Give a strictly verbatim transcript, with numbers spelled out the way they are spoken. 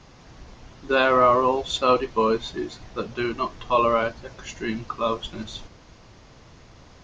There are also devices that do not tolerate extreme closeness.